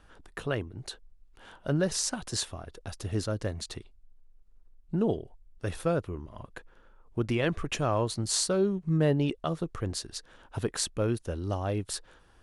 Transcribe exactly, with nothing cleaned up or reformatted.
the claimant, are less satisfied as to his identity. Nor, they further remark, would the Emperor Charles and so many other princes have exposed their lives